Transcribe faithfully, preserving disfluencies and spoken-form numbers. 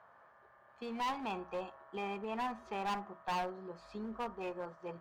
Finalmente, le debieron ser amputados los cinco dedos del